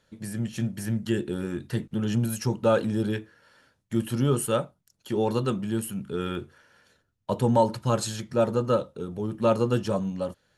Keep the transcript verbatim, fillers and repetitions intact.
bizim için bizim ge- e, teknolojimizi çok daha ileri götürüyorsa, ki orada da biliyorsun e, atom altı parçacıklarda da e, boyutlarda da canlılar.